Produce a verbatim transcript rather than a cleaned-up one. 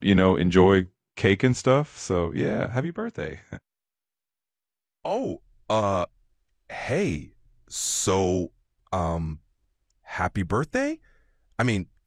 you know, enjoy cake and stuff. So yeah, happy birthday. Oh, uh, hey, so, um, happy birthday? I mean,